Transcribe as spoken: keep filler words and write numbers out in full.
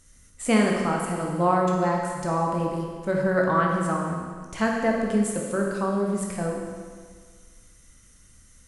Santa Claus had a large wax doll baby for her on his arm, tucked up against the fur collar of his coat.